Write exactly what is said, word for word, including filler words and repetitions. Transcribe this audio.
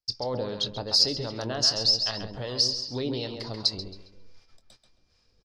is bordered by the city of Manassas and Prince William County.